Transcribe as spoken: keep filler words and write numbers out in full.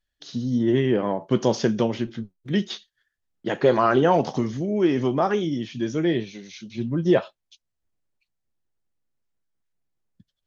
qui est un potentiel danger public, il y a quand même un lien entre vous et vos maris. Je suis désolé, je, je suis obligé de vous le dire.